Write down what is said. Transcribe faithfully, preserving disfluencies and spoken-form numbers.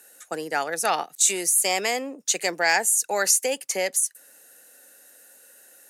twenty dollars off. Choose salmon, chicken breasts, or steak tips